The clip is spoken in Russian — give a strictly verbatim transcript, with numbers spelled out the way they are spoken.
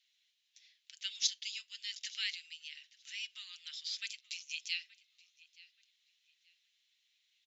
Потому что ты ебаная тварь у меня. Заебала нахуй, хватит пиздеть, а.